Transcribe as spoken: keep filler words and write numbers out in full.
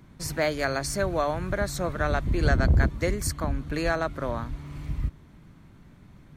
Es veia la seua ombra sobre la pila de cabdells que omplia la proa.